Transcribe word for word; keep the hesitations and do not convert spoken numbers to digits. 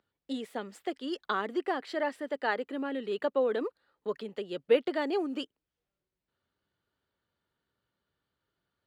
ఈ సంస్థకి ఆర్థిక అక్షరాస్యత కార్యక్రమాలు లేకపోవడం ఒకింత ఎబ్బెట్టుగానే ఉంది.